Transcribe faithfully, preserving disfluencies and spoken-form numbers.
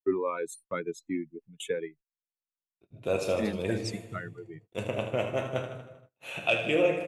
brutalized by this dude with a machete. That sounds amazing. That's the entire movie. I feel like